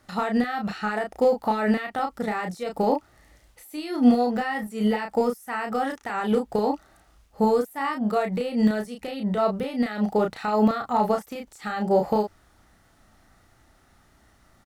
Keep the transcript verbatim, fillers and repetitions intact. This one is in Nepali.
झरना भारतको कर्नाटक राज्यको शिवमोगा जिल्लाको सागर तालुकको होसागड्डे नजिकै डब्बे नामको ठाउँमा अवस्थित छाँगो हो।